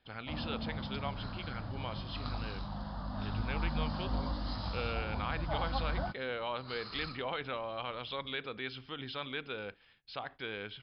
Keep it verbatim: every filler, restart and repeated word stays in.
Så han lige sidder og tænker sig lidt om, så kigger han på mig, og så siger han, øh, du nævnte ikke noget om fodbold? Øh, nej, det gjorde jeg så ikke, øh, og med et glimt i øjet og, og sådan lidt, og det er selvfølgelig sådan lidt øh, sagt, øh,